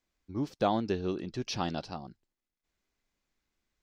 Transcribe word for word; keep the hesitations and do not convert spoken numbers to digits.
Move down the hill into Chinatown.